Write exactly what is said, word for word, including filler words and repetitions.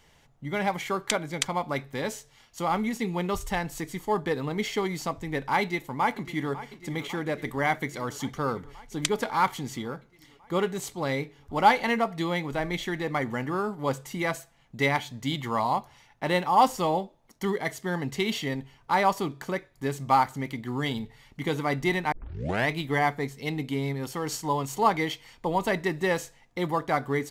you're going to have a shortcut. It's going to come up like this. So I'm using Windows ten sixty-four bit, and let me show you something that I did for my computer to make sure that the graphics are superb. So if you go to options here, go to display, what I ended up doing was I made sure that my renderer was T S D draw, and then also through experimentation, I also clicked this box to make it green, because if I didn't, I laggy graphics in the game, it was sort of slow and sluggish, but once I did this, it worked out great.